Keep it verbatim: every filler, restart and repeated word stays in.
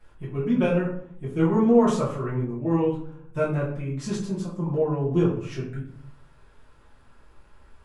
It would be better if there were more suffering in the world than that the existence of the moral will should be.